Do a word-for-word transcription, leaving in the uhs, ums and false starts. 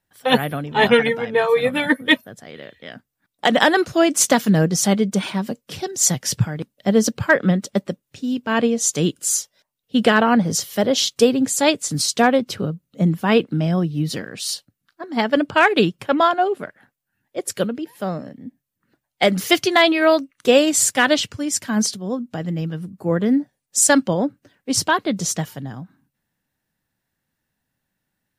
I don't even know, I don't even know either. Know. That's how you do it, yeah. An unemployed Stefano decided to have a chemsex party at his apartment at the Peabody Estates. He got on his fetish dating sites and started to uh, invite male users. I'm having a party. Come on over. It's going to be fun. And fifty-nine-year-old gay Scottish police constable by the name of Gordon Semple responded to Stefano.